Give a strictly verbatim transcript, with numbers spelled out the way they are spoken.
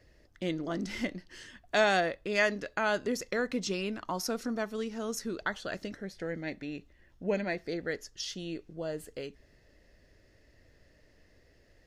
in London. Uh, and uh, there's Erica Jane, also from Beverly Hills, who actually, I think her story might be one of my favorites. She was a